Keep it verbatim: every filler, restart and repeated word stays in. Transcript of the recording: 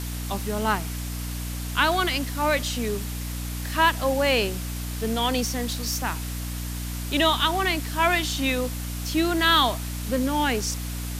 of your life. I want to encourage you, cut away the non-essential stuff. You know, I want to encourage you, tune out the noise